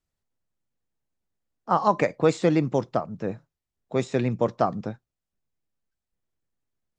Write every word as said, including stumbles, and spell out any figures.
Ah, ok, questo è l'importante. Questo è l'importante.